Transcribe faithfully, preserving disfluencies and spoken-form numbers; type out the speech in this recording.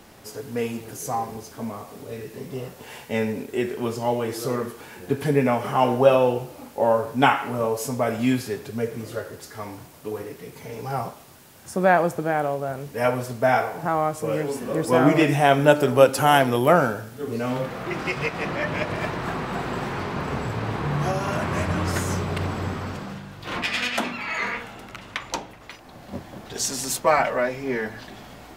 that made the songs come out the way that they did. And it was always sort of dependent on how well or not well somebody used it to make these records come the way that they came out. So that was the battle then? That was the battle. How awesome but, your, your Well, we didn't have nothing but time to learn, you know? This is the spot right here.